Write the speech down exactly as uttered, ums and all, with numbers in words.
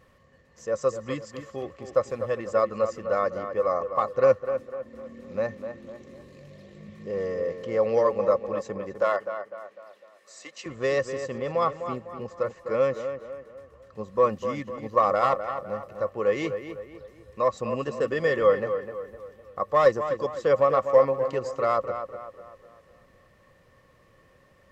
Se essas blitz que, for, que está sendo realizada na cidade pela Patran, né, é, que é um órgão da Polícia Militar, se tivesse esse mesmo afinco com os traficantes, com os bandidos, com os larapos, né, que tá por aí, nosso mundo ia ser bem melhor, né? Rapaz, eu fico observando a forma com que eles tratam.